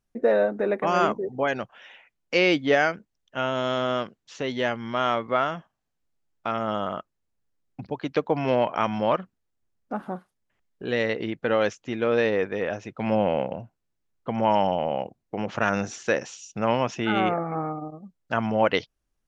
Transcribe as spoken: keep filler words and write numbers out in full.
de, de la que me Ah, dices. bueno, ella ah, se llamaba ah, un poquito como Amor, Ajá. le, y, pero estilo de, de así como, como, como francés, ¿no? Así, Ah, Amore.